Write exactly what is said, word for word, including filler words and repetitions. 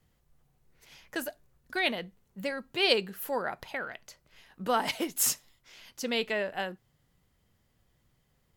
Because, granted, they're big for a parrot, but to make a, a